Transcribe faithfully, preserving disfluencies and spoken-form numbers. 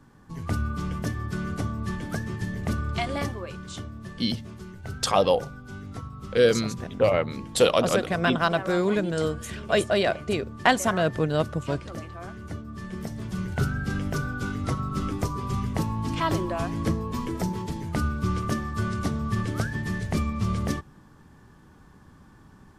A language. I tredive år. Øhm, så, øhm, så, og, og så kan man rende og bøvle med, og, og ja, det er jo alt sammen er bundet op på frygt. Calendar.